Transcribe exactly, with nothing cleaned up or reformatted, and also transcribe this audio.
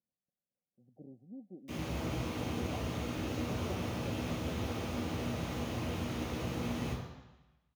Zgryźliwy i...